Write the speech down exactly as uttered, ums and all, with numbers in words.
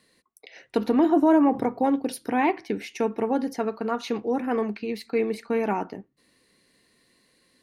Тобто ми говоримо про конкурс проектів, що проводиться виконавчим органом Київської міської ради.